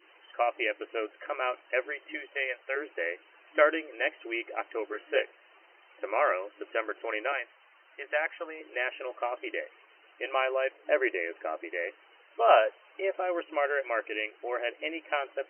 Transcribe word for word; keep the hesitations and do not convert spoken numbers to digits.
Coffee episodes come out every Tuesday and Thursday, starting next week, October sixth. Tomorrow, September twenty-ninth, is actually National Coffee Day. In my life, every day is Coffee Day, but if I were smarter at marketing or had any concept